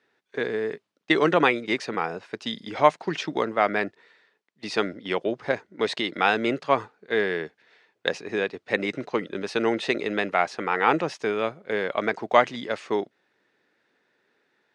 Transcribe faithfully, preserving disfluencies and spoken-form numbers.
Øh, det undrer mig egentlig ikke så meget, fordi i hofkulturen var man, ligesom i Europa, måske meget mindre, øh, hvad hedder det, panettenkrynet med sådan nogle ting, end man var så mange andre steder, øh, og man kunne godt lide at få